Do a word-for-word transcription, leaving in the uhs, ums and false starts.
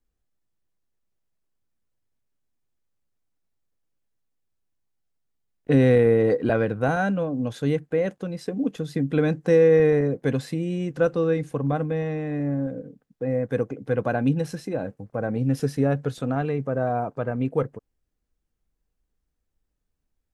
Eh, la verdad no, no soy experto ni sé mucho, simplemente, pero sí trato de informarme, eh, pero, que- pero para mis necesidades, pues, para mis necesidades personales y para, para mi cuerpo.